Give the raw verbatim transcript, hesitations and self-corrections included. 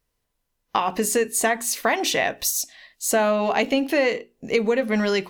opposite sex friendships. So I think that it would have been really